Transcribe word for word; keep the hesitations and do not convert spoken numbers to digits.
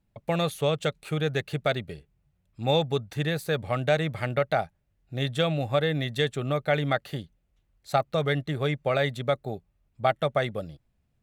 ଆପଣ ସ୍ୱଚକ୍ଷୁରେ ଦେଖିପାରିବେ, ମୋ ବୁଦ୍ଧିରେ ସେ ଭଣ୍ଡାରୀ ଭାଣ୍ଡଟା ନିଜ ମୁହଁରେ ନିଜେ ଚୂନକାଳି ମାଖି ସାତବେଂଟି ହୋଇ ପଳାଇ ଯିବାକୁ ବାଟ ପାଇବନି ।